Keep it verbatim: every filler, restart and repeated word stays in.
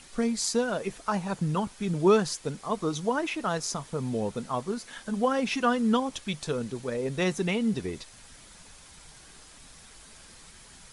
Pray, sir, if I have not been worse than others, why should I suffer more than others, and why should I not be turned away, and there's an end of it?